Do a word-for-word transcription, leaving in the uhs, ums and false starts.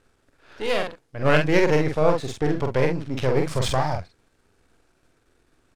Det er det. Men hvordan virker det i forhold til spil på banen? Vi kan jo ikke forsvare det.